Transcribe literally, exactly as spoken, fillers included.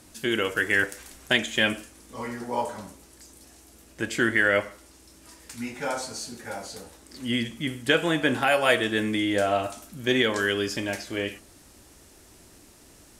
food over here. Thanks, Jim. Oh, you're welcome. The true hero. Mi casa, su casa. You, you've definitely been highlighted in the uh, video we're releasing next week.